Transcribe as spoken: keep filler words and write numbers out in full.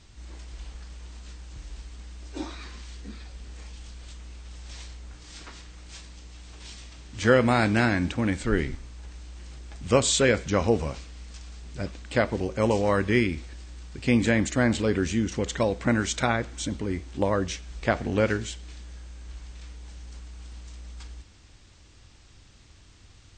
Jeremiah nine twenty-three. Thus saith Jehovah. That capital L O R D. The King James translators used what's called printer's type, simply large capital letters.